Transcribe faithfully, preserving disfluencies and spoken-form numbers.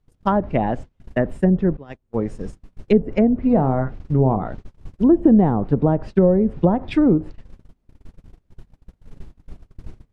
podcast that center Black voices. It's N P R Noir. Listen now to Black Stories, Black Truths,